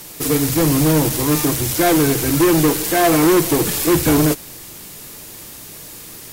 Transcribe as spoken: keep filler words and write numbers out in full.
Organizémonos con nuestros fiscales defendiendo cada voto. Esta es una